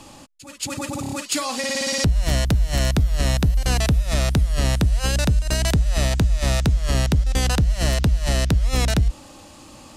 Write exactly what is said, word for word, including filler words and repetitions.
Put, put, put, put your head.